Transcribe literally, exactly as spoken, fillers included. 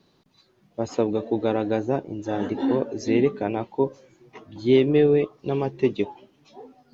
basabwa kugaragaza inzandiko zerekana ko byemewe n'amategeko